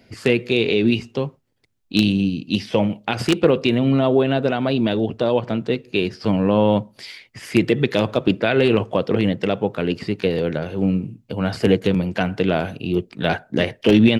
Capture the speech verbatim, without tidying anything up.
sé que he visto y, y son así, pero tienen una buena trama y me ha gustado bastante que son los siete pecados capitales y los cuatro jinetes del apocalipsis, que de verdad es un, es una serie que me encanta y la, y la, la estoy viendo